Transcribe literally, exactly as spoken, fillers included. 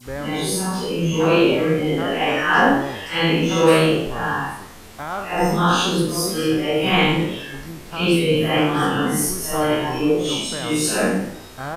Just to enjoy everything that they have and enjoy uh, as much as possibly they can, even if they might not necessarily have the option to do so.